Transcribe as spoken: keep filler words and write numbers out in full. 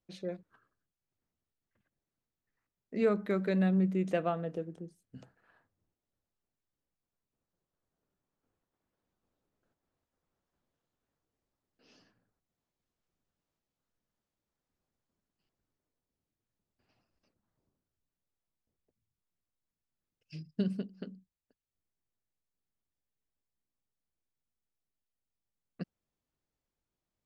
Şey. Yok yok, önemli değil, devam edebiliriz.